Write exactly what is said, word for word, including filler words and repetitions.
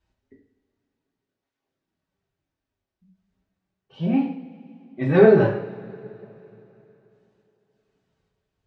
¿Qué? ¿Es de verdad?